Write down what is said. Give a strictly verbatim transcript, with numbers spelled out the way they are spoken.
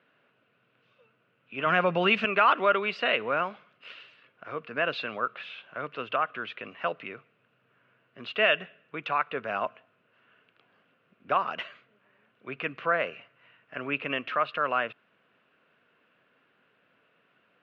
You don't have a belief in God? What do we say? Well, I hope the medicine works. I hope those doctors can help you. Instead, we talked about God. We can pray, and we can entrust our lives